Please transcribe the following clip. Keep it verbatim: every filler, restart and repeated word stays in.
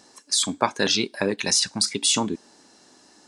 sont partagés avec la circonscription de